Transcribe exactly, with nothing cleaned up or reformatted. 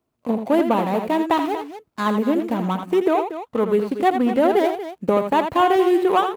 ᱚᱠᱚᱭ ᱵᱟᱲᱟᱭ ᱠᱟᱱ ᱛᱟᱦᱮᱸ ᱟᱞᱮᱨᱮᱱ ᱠᱟᱢᱟᱠᱥᱤ ᱫᱚ ᱯᱨᱚᱵᱮᱥᱤᱠᱟ ᱵᱤᱰᱟᱹᱣ ᱨᱮ ᱫᱚᱥᱟᱨ ᱴᱷᱟᱣ ᱨᱮ ᱦᱤᱡᱩᱜᱼᱟ?